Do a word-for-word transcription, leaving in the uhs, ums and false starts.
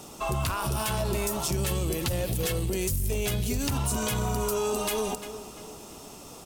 I'll endure in everything you do.